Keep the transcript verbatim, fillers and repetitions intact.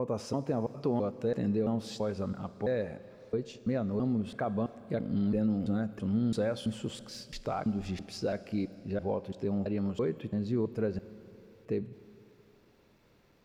votação tem a votação até, entendeu? Não se após a noite, meia-noite, vamos acabando e tendo né, um sucesso, um sucesso dos Jeeps aqui, já volto, teríamos oito e outras, teve